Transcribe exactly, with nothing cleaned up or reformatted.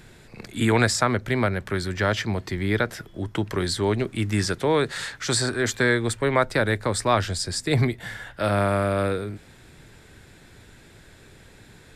i one same primarne proizvođače motivirati u tu proizvodnju i dizati. To što, se, što je gospodin Matija rekao, slažem se s tim. Uh,